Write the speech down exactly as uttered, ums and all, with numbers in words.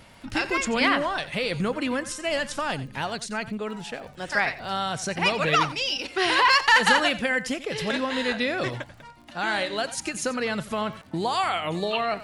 Pick okay, which one yeah. you want. Hey, if nobody wins today, that's fine. Alex and I can go to the show. That's right. Uh, second hey, row, baby. What about me? It's only a pair of tickets. What do you want me to do? All right, let's get somebody on the phone. Laura, Laura,